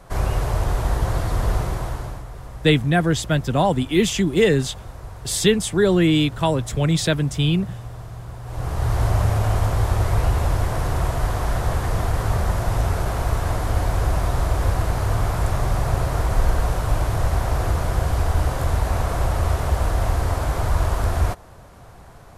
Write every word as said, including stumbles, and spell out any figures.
They've never spent it all. The issue is, since really, call it twenty seventeen,